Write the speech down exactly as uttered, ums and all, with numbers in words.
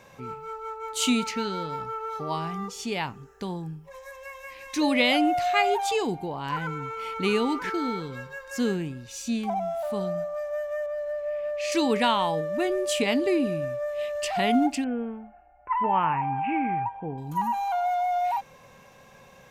驱车还向东，主人开旧馆，留客醉新风。树绕温泉绿，晨遮晚日红。